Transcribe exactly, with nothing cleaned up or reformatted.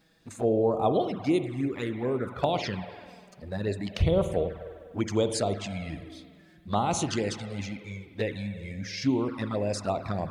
For I want to give you a word of caution, and that is be careful which website you use. My suggestion is you, you, that you use sure M L S dot com.